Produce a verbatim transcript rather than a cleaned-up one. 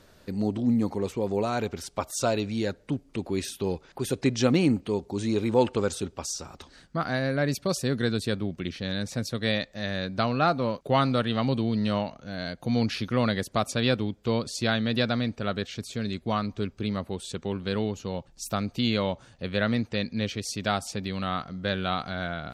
Modugno con la sua volare per spazzare via tutto questo, questo atteggiamento così rivolto verso il passato? Ma eh, la risposta io credo sia duplice, nel senso che eh, da un lato quando arriva Modugno eh, come un ciclone che spazza via tutto, si ha immediatamente la percezione di quanto il prima fosse polveroso, stantio e veramente necessitasse di una bella